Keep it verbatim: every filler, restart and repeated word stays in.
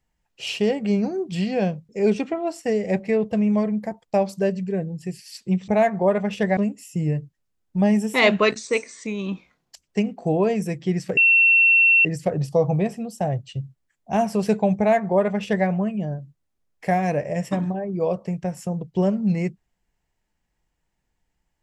Cheguem um dia. Eu juro pra você, é porque eu também moro em capital, cidade grande. Não sei se para agora vai chegar influencia. Mas É, assim, pode ser que sim. tem coisa que eles, fa- eles, fa- eles colocam bem assim no site. Ah, se você comprar agora, vai chegar amanhã. Cara, essa é a maior tentação do planeta.